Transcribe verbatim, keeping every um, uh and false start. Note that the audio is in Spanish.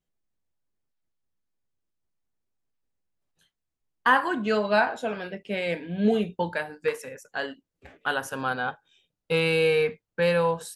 Hago yoga solamente que muy pocas veces al- a la semana, eh, pero